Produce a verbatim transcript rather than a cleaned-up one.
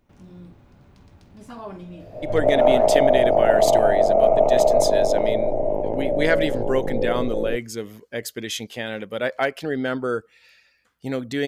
People are going to be intimidated by our stories about the distances. I mean, we, we haven't even broken down the legs of Expedition Canada, but I, I can remember, you know, doing